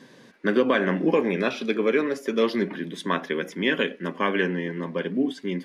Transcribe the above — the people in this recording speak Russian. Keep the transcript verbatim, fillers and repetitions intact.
На глобальном уровне наши договоренности должны предусматривать меры, направленные на борьбу с неинформированностью